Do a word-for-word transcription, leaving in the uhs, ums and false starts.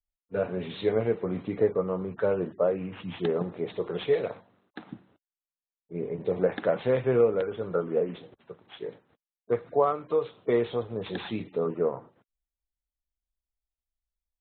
las decisiones de política económica del país hicieron que esto creciera. Entonces la escasez de dólares en realidad hizo que esto creciera. Entonces, ¿cuántos pesos necesito yo